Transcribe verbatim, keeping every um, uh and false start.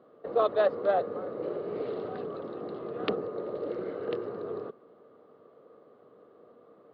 It's our best bet.